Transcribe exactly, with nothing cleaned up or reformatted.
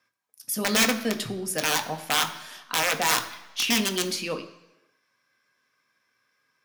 So a lot of the tools that I offer are about tuning into your